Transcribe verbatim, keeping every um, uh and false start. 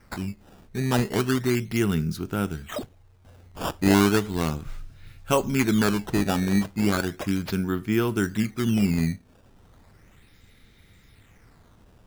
in my everyday dealings with others. Spirit of love, help me to meditate on these Beatitudes and reveal their deeper meaning